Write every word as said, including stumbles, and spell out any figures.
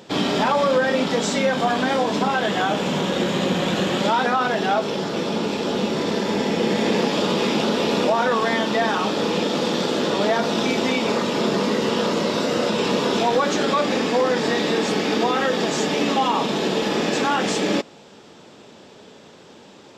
Now we're ready to see if our metal is hot enough. Not hot enough. Water ran down, so we have to keep eating. So what you're looking for is, is the water to steam off. It's not steam.